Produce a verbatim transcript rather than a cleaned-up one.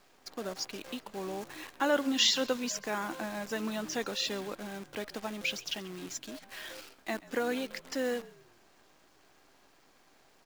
Skłodowskiej i Kulu, ale również środowiska zajmującego się projektowaniem przestrzeni miejskich. Projekt